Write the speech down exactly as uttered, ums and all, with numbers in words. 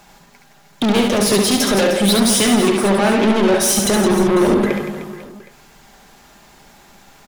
Il est à ce titre la plus ancienne des chorales universitaires de Grenoble.